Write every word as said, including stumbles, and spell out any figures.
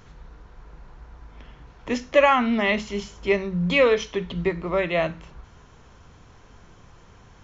ты странный ассистент делай что тебе говорят